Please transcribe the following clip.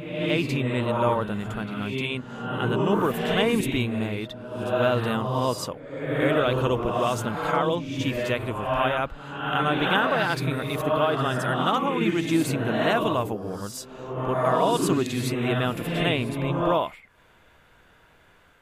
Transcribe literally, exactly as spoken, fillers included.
eighteen million lower than in twenty nineteen, and the number of claims being made was well down also. Earlier I caught up with Rosalind Carroll, Chief Executive of P I A B, and I began by asking her if the guidelines are not only reducing the level of awards, but are also reducing the amount of claims being brought.